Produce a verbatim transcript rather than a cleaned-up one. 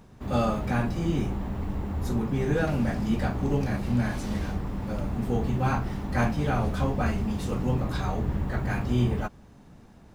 การที่สมมติมีเรื่องแบบนี้กับผู้ร่วมงานขึ้นมาใช่ไหมครับคุณโฟคิดว่าการที่เราเข้าไปมีส่วนร่วมกับเขากับการที่เรา